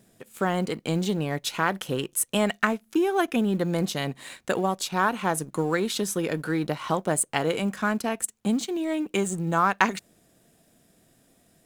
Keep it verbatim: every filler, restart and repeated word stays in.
friend and engineer Chad Cates, and I feel like I need to mention that while Chad has graciously agreed to help us edit in context, engineering is not actually